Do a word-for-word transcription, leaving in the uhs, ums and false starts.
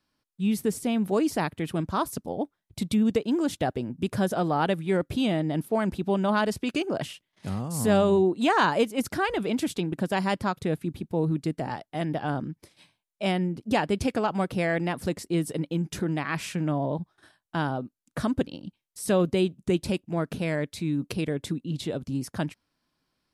use the same voice actors when possible to do the English dubbing, because a lot of European and foreign people know how to speak English. Oh. So yeah, it's it's kind of interesting because I had talked to a few people who did that, and um, and yeah, they take a lot more care. Netflix is an international uh, company, so they they take more care to cater to each of these countries.